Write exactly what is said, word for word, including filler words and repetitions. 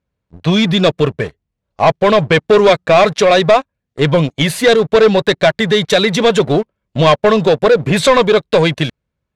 ଦୁଇ ଦିନ ପୂର୍ବେ ଆପଣ ବେପରୁଆ କାର୍ ଚଳାଇବା ଏବଂ ଇସିଆର୍ ଉପରେ ମୋତେ କାଟି ଦେଇ ଚାଲିଯିବା ଯୋଗୁଁ ମୁଁ ଆପଣଙ୍କ ଉପରେ ଭୀଷଣ ବିରକ୍ତ ହୋଇଥିଲି।